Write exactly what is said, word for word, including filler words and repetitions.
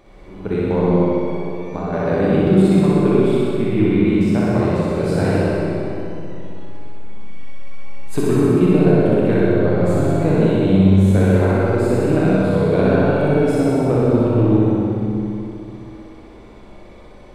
Berikut. Maka dari itu simak terus video ini sampai selesai. Sebelum kita lanjutkan pembahasan kali ini, saya harap kesediaan saudara agar bisa membantu dulu